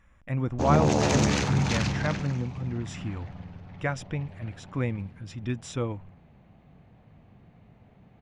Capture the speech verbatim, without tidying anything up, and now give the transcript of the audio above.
and with wild fury he began trampling them under his heel, gasping and exclaiming as he did so,